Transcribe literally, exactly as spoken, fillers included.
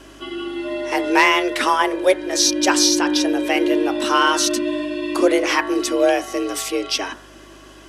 Had mankind witnessed just such an event in the past? Could it happen to Earth in the future?